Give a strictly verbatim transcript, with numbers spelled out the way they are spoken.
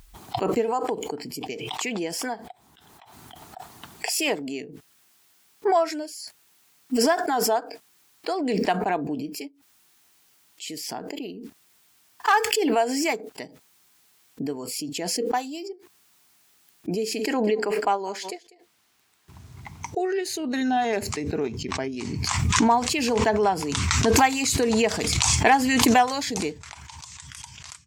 По первопутку-то теперь чудесно. К Сергию. Можно-с. Взад-назад. Долго ли там пробудете? Часа три. А откель вас взять-то? Да вот сейчас и поедем. Десять рубликов положьте. Уж ли, сударь, на этой тройке поедете? Молчи, желтоглазый. На твоей, что ли, ехать? Разве у тебя лошади?